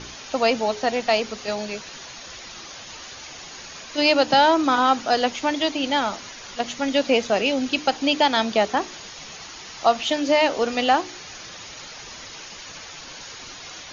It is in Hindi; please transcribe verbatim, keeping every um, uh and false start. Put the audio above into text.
तो भाई बहुत सारे टाइप होते होंगे। तो ये बता, महा लक्ष्मण जो थी ना, लक्ष्मण जो थे सॉरी, उनकी पत्नी का नाम क्या था? ऑप्शंस है उर्मिला,